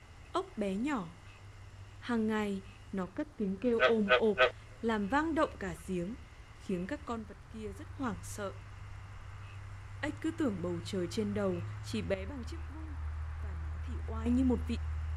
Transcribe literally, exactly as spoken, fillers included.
Ốc bé nhỏ. Hàng ngày nó cất tiếng kêu ồm ồm, làm vang động cả giếng, khiến các con vật kia rất hoảng sợ. Ếch cứ tưởng bầu trời trên đầu chỉ bé bằng chiếc vung, và nó thì oai như một vị